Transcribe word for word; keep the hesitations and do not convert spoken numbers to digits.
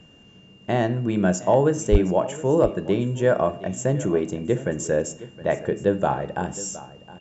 And we must always stay watchful of the danger of accentuating differences that could divide us.